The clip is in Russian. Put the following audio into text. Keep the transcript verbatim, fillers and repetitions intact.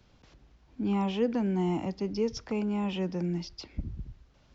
неожиданное это детская неожиданность